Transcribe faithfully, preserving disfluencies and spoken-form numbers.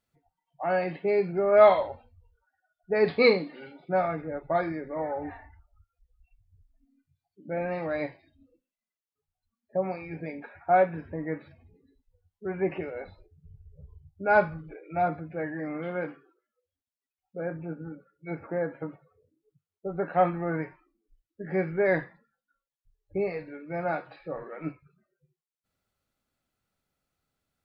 I can't go out. That is not like a five years old. But anyway, tell me what you think. I just think it's ridiculous. Not, not that they're going to live it, but this is this creates such a controversy because they're teenagers, they're not children.